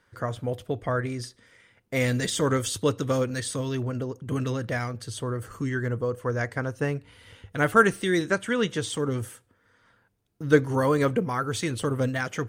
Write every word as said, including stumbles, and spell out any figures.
across multiple parties, and they sort of split the vote and they slowly dwindle, dwindle it down to sort of who you're going to vote for, that kind of thing. And I've heard a theory that that's really just sort of the growing of democracy and sort of a natural